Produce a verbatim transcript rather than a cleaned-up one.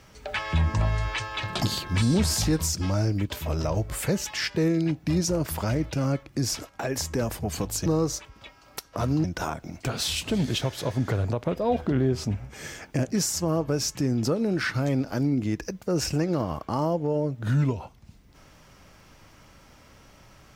Ich muss jetzt mal mit Verlaub feststellen, dieser Freitag ist als der vor vierzehn Jahren an den Tagen. Das stimmt, ich habe es auf dem Kalenderblatt auch gelesen. Er ist zwar, was den Sonnenschein angeht, etwas länger, aber kühler.